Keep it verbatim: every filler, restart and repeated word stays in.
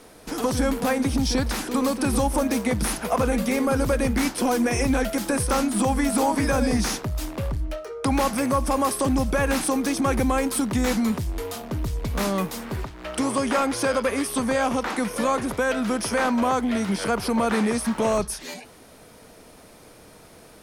Was für einen peinlichen Shit, du nutzt so von dir gibst. Aber dann geh mal über den Beat, toll, mehr Inhalt gibt es dann sowieso wieder nicht. Du Mobbing-Opfer machst doch nur Battles, um dich mal gemein zu geben. ah. Du so Youngster, aber ich so wer hat gefragt, das Battle wird schwer im Magen liegen. Schreib schon mal den nächsten Part.